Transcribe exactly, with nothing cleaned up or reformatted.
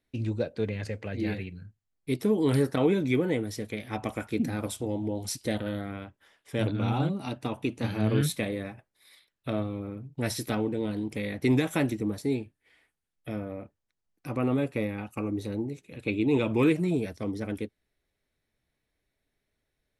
juga tuh yang saya Iya. pelajarin. Itu ngasih tahu ya gimana ya Mas ya? Kayak apakah kita harus ngomong secara verbal Mm-mm. atau kita harus Mm-mm. kayak eh, ngasih tahu dengan kayak tindakan gitu Mas nih. Eh, apa namanya kayak kalau misalnya nih, kayak kayak gini nggak boleh nih atau misalkan kita